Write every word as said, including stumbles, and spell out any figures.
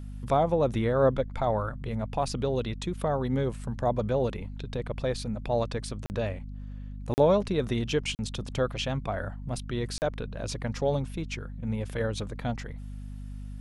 Revival of the Arabic power being a possibility too far removed from probability to take a place in the politics of the day, the loyalty of the Egyptians to the Turkish Empire must be accepted as a controlling feature in the affairs of the country.